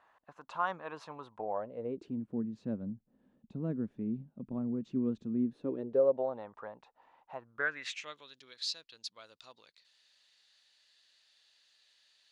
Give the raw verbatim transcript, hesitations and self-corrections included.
At the time Edison was born, in eighteen forty-seven, telegraphy, upon which he was to leave so indelible an imprint, had barely struggled into acceptance by the public.